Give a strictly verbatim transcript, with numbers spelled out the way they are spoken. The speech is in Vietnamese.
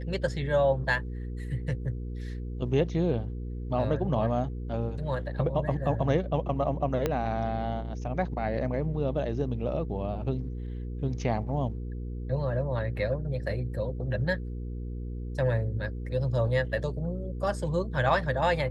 mít tơ Siro không ta? Tôi biết chứ, mà ông đấy Ờ cũng đúng nổi rồi, mà. Ừ. đúng rồi, tại ông, ông ông, đấy ông, ông, là ông đấy ông, ông, ông, ông đấy là sáng tác bài Em Gái Mưa với lại Dương Mình Lỡ của Hương Hương Tràm đúng không? đúng rồi, đúng rồi, kiểu nhạc sĩ kiểu cũng đỉnh á. Xong rồi mà kiểu thường thường nha, tại tôi cũng có xu hướng hồi đó hồi đó nha,